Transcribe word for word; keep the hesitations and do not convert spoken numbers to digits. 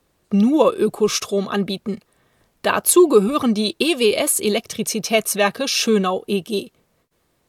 nur Ökostrom anbieten. Dazu gehören die E W S Elektrizitätswerke Schönau e G